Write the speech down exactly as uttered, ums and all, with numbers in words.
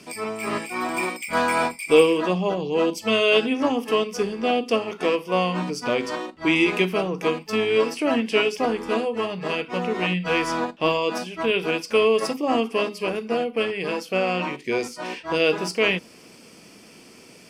Though the hall holds many loved ones in the dark of longest nights, we give welcome to the strangers like the one-eyed wandering ace. Haunts and spirits, ghosts of loved ones when their way has valued guests. Let the strange